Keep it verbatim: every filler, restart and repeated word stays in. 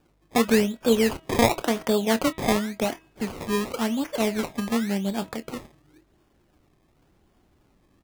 Again, it is like the water tank that is used almost every single moment of the day.